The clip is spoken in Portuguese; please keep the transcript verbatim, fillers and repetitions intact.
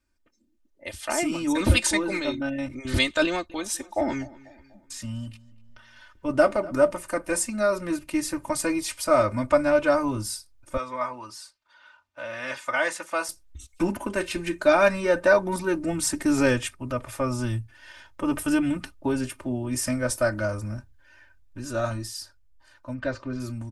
É fry, mano. Sim, Você não outra fica sem coisa comer. também. Inventa ali uma coisa, você come. Sim. Pô, dá pra, dá pra ficar até sem gás mesmo, porque você consegue, tipo, sabe, uma panela de arroz. Faz um arroz. É, fry, você faz tudo quanto é tipo de carne e até alguns legumes se quiser, tipo, dá pra fazer. Pô, dá pra fazer muita coisa, tipo, e sem gastar gás, né? Bizarro isso. Como que as coisas mudam.